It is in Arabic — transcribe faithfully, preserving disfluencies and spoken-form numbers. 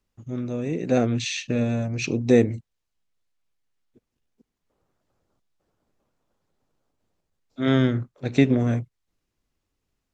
هونداي، لا مش مش قدامي. امم اكيد مهاجم.